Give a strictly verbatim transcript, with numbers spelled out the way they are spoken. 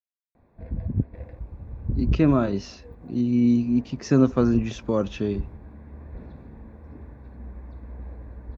E que mais? E o que, que você anda fazendo de esporte aí?